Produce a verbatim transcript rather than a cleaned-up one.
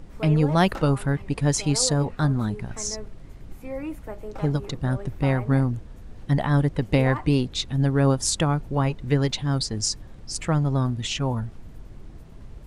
And you like Beaufort because he's so unlike us. He looked about the bare room, and out at the bare beach and the row of stark white village houses strung along the shore.